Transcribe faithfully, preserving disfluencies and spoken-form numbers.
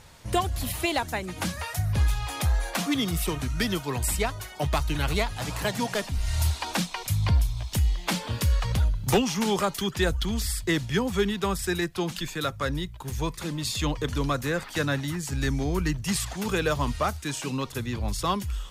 Tant qu'il fait la panique. Une émission de Bénévolencia en partenariat avec Radio Okapi. Bonjour à toutes et à tous et bienvenue dans Téléthon qui fait la panique, votre émission hebdomadaire qui analyse les mots, les discours et leur impact sur notre vivre ensemble